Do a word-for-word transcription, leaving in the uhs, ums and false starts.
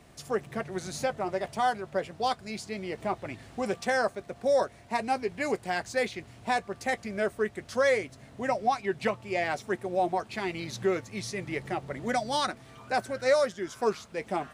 This freaking country was a Decepticon. They got tired of the Depression, blocking the East India Company with a tariff at the port. Had nothing to do with taxation, had protecting their freaking trades. We don't want your junky ass freaking Walmart Chinese goods, East India Company. We don't want them. That's what they always do, is first they come